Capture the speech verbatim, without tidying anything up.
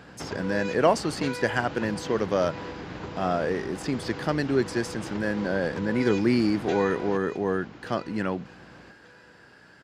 And then it also seems to happen in sort of a, uh, it seems to come into existence and then uh, and then either leave or or or you know